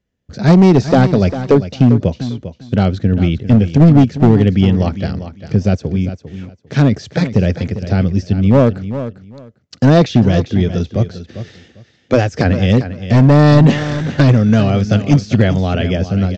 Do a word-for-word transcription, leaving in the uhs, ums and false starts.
I made a stack of like thirteen books that I was going to read in the three weeks we were going to be in lockdown, because that's what we kind of expected, I think, at the time, at least in New York. And I actually read three of those books, but that's kind of it. And then, I don't know, I was on Instagram a lot, I guess. I'm not